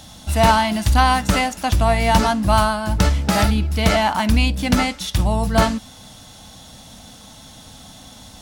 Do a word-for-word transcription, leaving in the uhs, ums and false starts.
Als er eines Tages erster Steuermann war, da liebte er ein Mädchen mit Strohblond